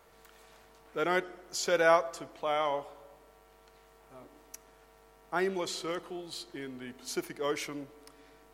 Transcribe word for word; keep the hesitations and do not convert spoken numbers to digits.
They don't set out to plough uh, aimless circles in the Pacific Ocean